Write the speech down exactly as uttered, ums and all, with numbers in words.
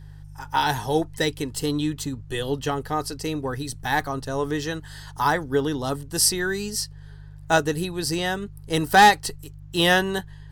I hope they continue to build John Constantine where he's back on television. I really loved the series uh, that he was in. In fact, in